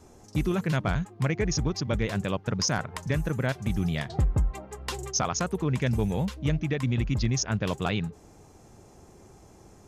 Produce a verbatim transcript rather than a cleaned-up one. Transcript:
Itulah kenapa mereka disebut sebagai antelop terbesar dan terberat di dunia. Salah satu keunikan bongo yang tidak dimiliki jenis antelop lain.